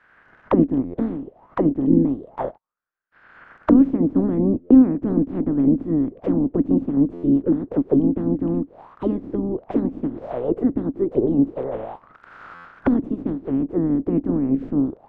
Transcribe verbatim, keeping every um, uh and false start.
对准爱，对准美。读沈从文婴儿状态的文字，让我不禁想起马可福音当中，耶稣让小孩子到自己面前来，抱起小孩子对众人说：“